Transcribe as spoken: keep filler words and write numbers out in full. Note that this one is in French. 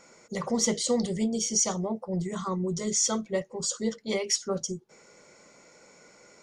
La conception devait nécessairement conduire à un modèle simple à construire et à exploiter.